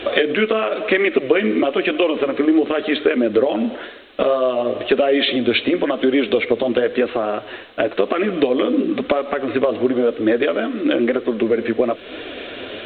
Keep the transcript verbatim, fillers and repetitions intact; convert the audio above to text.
E dyta, kemi të bëjmë me ato që dorën, se në fillim u tha që ishte me dron, që ta ishte një dështim, por natyrisht do shpëtonte pjesa këto, tani dolën, pak sipas burimeve të mediave, ngretur du verifikuar